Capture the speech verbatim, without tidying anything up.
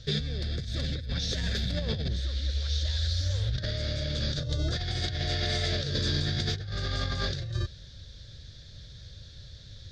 So here's my shattered throne. So here's my shattered throne.